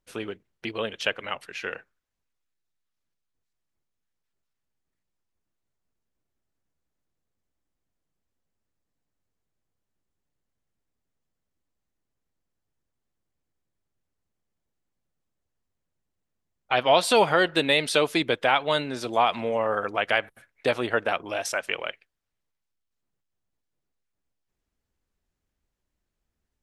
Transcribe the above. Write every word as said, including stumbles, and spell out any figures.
definitely would be willing to check them out for sure. I've also heard the name Sophie, but that one is a lot more like I've definitely heard that less, I feel like.